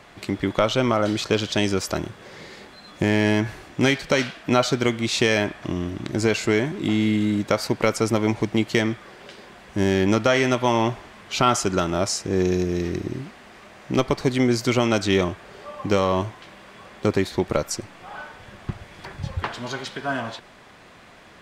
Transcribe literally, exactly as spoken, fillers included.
takim piłkarzem, ale myślę, że część zostanie. No i tutaj nasze drogi się zeszły i ta współpraca z Nowym Hutnikiem no, daje nową szansę dla nas. No, podchodzimy z dużą nadzieją do, do tej współpracy. Czy może jakieś pytania macie?